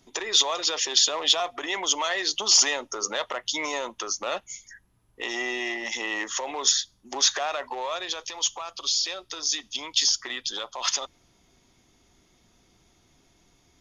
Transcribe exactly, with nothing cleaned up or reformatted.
três horas já fechamos, já abrimos mais duzentas, né, para quinhentas, né? E, e fomos buscar agora e já temos quatrocentos e vinte inscritos, já faltam